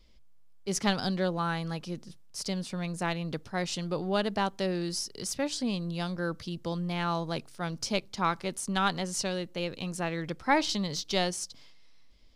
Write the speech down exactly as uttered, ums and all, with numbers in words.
is kind of underlying, like it stems from anxiety and depression. But what about those, especially in younger people now, like from TikTok? It's not necessarily that they have anxiety or depression. It's just